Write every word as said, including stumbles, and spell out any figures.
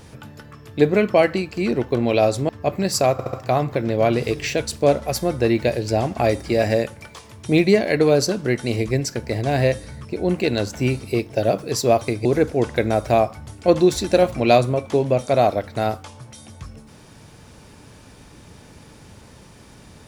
Liberal party की रुकन मुलाजमा अपने साथ काम करने वाले एक शख्स पर असमत दरी का इल्ज़ाम आयद किया है। मीडिया एडवाइज़र ब्रिटनी हिगिंस का कहना है कि उनके नज़दीक एक तरफ इस वाक़े को रिपोर्ट करना था और दूसरी तरफ मुलाजमत को बरकरार रखना।